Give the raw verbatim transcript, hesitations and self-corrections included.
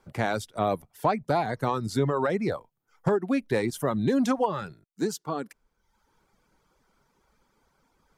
Podcast of Fight Back on Zoomer Radio. Heard weekdays from noon to one. This podcast.